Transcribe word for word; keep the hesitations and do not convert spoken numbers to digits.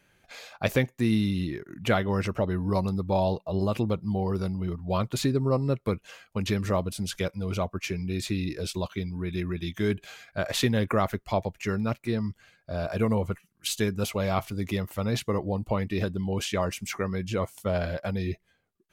I think the Jaguars are probably running the ball a little bit more than we would want to see them running it, but when James Robinson's getting those opportunities, he is looking really, really good. Uh, I seen a graphic pop up during that game. Uh, I don't know if it stayed this way after the game finished, but at one point he had the most yards from scrimmage of uh, any